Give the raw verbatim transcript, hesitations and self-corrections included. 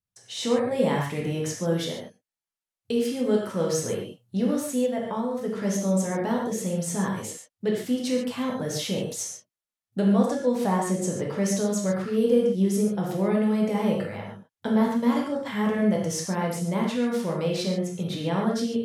shortly after the explosion. If you look closely, you will see that all of the crystals are about the same size, but feature countless shapes. The multiple facets of the crystals were created using a Voronoi diagram, a mathematical pattern that describes natural formations in geology